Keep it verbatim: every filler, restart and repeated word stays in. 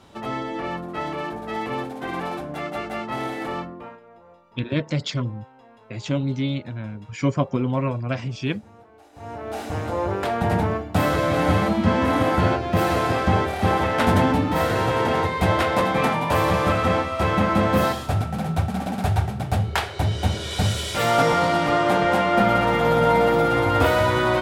اللي هي بتاعة شاومي، بتاعة شاومي دي أنا باشوفها كل مرة وأنا رايح الجيم.